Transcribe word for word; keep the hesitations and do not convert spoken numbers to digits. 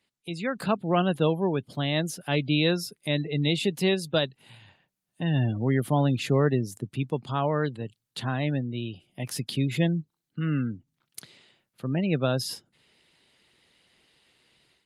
Is your cup runneth over with plans, ideas, and initiatives, but eh, where you're falling short is the people power, the time, and the execution? Hmm. For many of us,